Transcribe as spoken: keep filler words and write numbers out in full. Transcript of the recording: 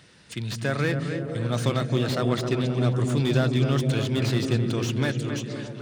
Finisterre, en una zona cuyas aguas tienen una profundidad de unos tres mil seiscientos metros.